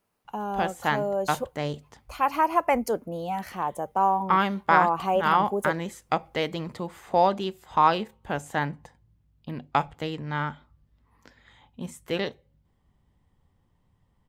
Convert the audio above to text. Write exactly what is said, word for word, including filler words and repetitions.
เอ่อคื percent อชุ update ถ้าถ้าถ้าเป็นจุดนี้อะค่ะ จะต้องI'm รอ back ให้ทาง now ผู้จัด and it's updating to forty-five percent in update now. It's still